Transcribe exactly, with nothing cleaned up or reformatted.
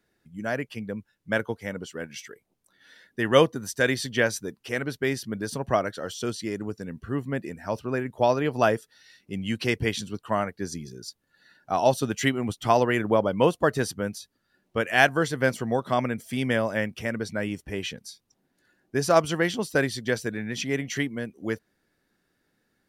United Kingdom Medical Cannabis Registry. They wrote that the study suggests that cannabis-based medicinal products are associated with an improvement in health-related quality of life in U K patients with chronic diseases. Uh, also, the treatment was tolerated well by most participants, but adverse events were more common in female and cannabis-naive patients. This observational study suggests that initiating treatment with